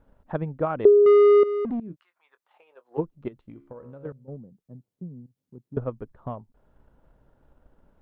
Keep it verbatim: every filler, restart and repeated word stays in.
Having got it, how do you give me the pain of looking at you for another moment and seeing what you have become?